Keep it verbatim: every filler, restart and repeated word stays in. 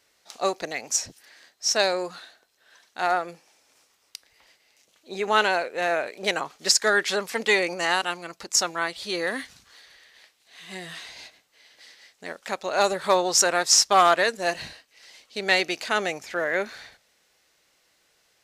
openings. So um, you want to, uh, you know, discourage them from doing that. I'm going to put some right here. Uh, there are a couple of other holes that I've spotted that he may be coming through.